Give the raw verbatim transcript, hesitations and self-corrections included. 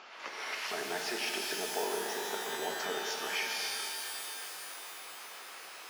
My message to Singaporeans is that water is precious.